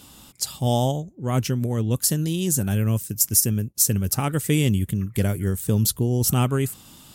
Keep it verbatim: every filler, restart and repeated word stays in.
tall Roger Moore looks in these, and I don't know if it's the cin- cinematography and you can get out your film school snobbery.